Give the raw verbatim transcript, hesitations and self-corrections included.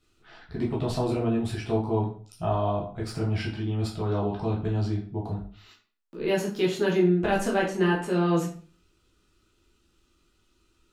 Kedy potom samozrejme nemusíš toľko a extrémne šetriť, investovať alebo odkladať peniazy bokom. Ja sa tiež snažím pracovať nad